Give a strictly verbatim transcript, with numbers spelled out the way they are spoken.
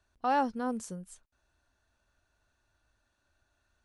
Oh, nonsense.